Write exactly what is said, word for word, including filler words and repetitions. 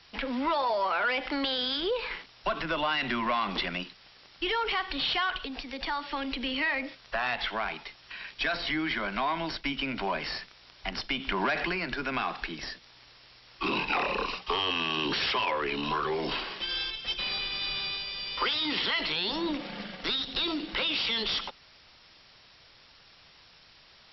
Roar at me. What did the lion do wrong, Jimmy? You don't have to shout into the telephone to be heard. That's right. Just use your normal speaking voice and speak directly into the mouthpiece. I'm sorry, Myrtle. Presenting the impatient